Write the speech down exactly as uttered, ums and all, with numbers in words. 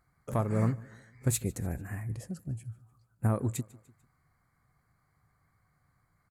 Pardon. Počkejte, ne, kdy jsem skončil? No, určitě.